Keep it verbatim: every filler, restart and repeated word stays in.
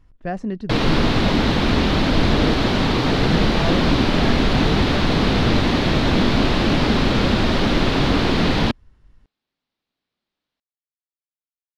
Fasten it to the